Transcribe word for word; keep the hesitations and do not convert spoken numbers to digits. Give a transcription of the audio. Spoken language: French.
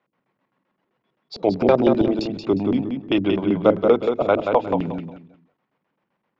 Son dernier domicile connu est de rue Babeuf à Alfortville.